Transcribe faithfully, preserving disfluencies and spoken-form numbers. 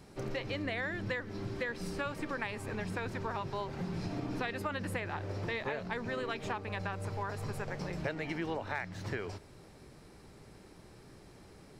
In there, they're they're so super nice and they're so super helpful. So I just wanted to say that. They, yeah. I, I really like shopping at that Sephora specifically. And they give you little hacks too.